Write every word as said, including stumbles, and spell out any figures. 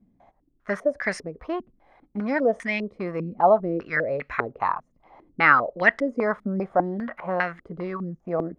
This is Chris McPeak, and you're listening to the Elevate Your Eight podcast. Now, what does your furry friend have to do with your